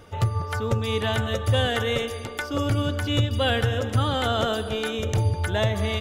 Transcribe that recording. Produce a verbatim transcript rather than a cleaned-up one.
सुमिरन करे सुरुचि बड़ भागी लहे